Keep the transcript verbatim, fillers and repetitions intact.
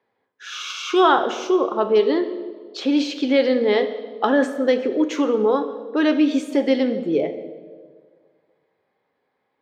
Şu a şu haberin çelişkilerini, arasındaki uçurumu böyle bir hissedelim diye.